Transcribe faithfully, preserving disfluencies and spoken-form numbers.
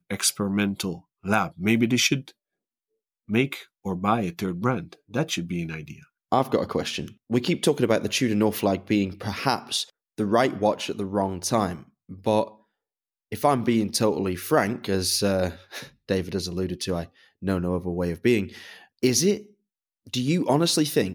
experimental lab. Maybe they should make or buy a third brand. That should be an idea. I've got a question. We keep talking about the Tudor Northlight being perhaps the right watch at the wrong time. But if I'm being totally frank, as uh, David has alluded to, I know no other way of being, is it, do you honestly think